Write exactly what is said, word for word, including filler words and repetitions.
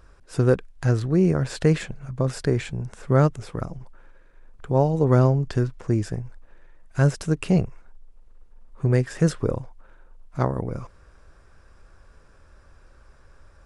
so that as we are station above station throughout this realm, to all the realm 'tis pleasing, as to the king, who makes his will our will.